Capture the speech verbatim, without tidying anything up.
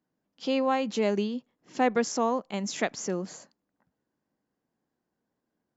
K Y Jelly Fibrosol and Strepsils